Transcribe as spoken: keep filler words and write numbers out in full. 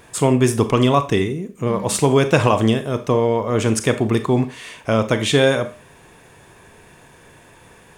Co bys doplnila ty? Oslovujete hlavně to ženské publikum, takže